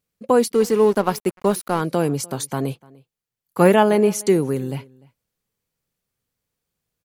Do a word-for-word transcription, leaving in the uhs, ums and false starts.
poistuisi luultavasti koskaan toimistostani, koiralleni Stewille.